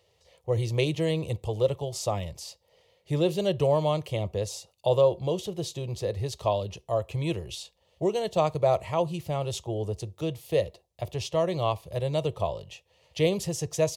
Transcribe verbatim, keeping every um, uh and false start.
where he's majoring in political science. He lives in a dorm on campus, although most of the students at his college are commuters. We're going to talk about how he found a school that's a good fit after starting off at another college. James has successfully